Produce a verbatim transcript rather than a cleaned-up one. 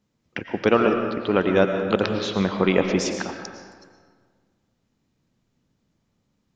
Recuperó la titularidad gracias a su mejoría física.